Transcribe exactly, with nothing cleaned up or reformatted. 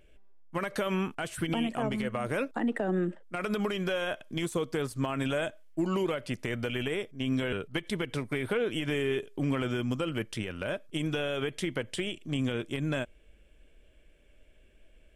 வணக்கம் அஸ்வினி அம்பிகை பாகல். வணக்கம். நடந்து முடிந்த நியூ சவுத் வேல்ஸ் மாநில உள்ளூராட்சி தேர்தலிலே நீங்கள் வெற்றி பெற்றிருக்கிறீர்கள். இது உங்களது முதல் வெற்றி அல்ல. இந்த வெற்றி பற்றி நீங்கள் என்ன